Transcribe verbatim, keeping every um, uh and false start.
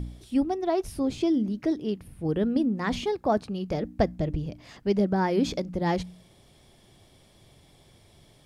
Human rights social legal aid forum में national coordinator पद पर भी है। विदर्भ आयुष अंतर्राष्ट्रीय